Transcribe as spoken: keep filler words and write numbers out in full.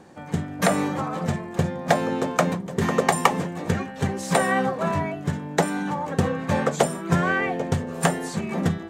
You can sail away on a boat that you like to.